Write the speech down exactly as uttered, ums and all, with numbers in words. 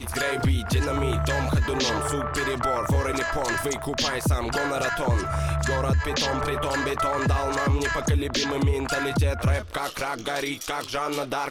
Грейби, динамит, дом ходуном, звук перебор, вор или понт, выкупай сам гонораton. Город питон, притом бетон дал нам непоколебимый менталитет. Рэп как рак, горит как Жанна Дарк.